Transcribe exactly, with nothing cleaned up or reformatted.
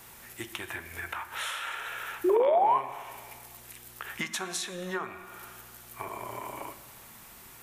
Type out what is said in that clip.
있게 됩니다. 어, 이천십 년 어,